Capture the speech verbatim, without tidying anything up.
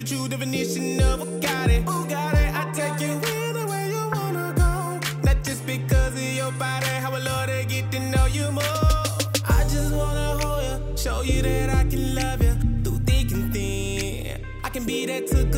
True definition of a got it. Who got it? I take you anywhere you wanna go. Not just because of your body, how I love to get to know you more. I just wanna hold you, show you that I can love you through thick and thin. I can be that to